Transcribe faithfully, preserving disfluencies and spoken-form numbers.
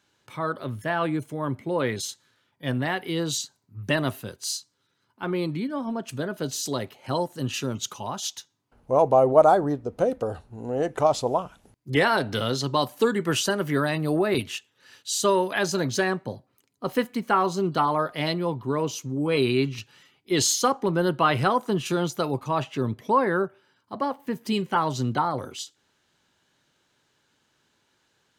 part of value for employees, and that is benefits. I mean, do you know how much benefits like health insurance cost? Well, by what I read in the paper, it costs a lot. Yeah, it does. About thirty percent of your annual wage. So, as an example, a fifty thousand dollars annual gross wage is supplemented by health insurance that will cost your employer about fifteen thousand dollars.